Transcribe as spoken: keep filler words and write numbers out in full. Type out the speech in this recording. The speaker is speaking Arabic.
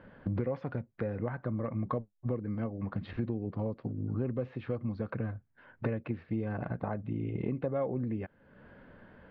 الدراسة كانت الواحد كان مر- مكبر دماغه وما كانش فيه ضغوطات، وغير بس شوية مذاكرة تركز فيها هتعدي. انت بقى قول لي يعني.